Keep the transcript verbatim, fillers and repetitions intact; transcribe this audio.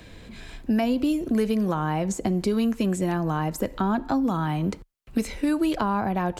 Maybe living lives and doing things in our lives that aren't aligned with who we are at our